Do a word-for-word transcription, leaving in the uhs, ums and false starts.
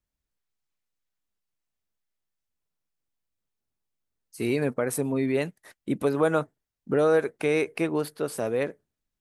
Sí, me parece muy bien. Y pues bueno, brother, qué, qué gusto saber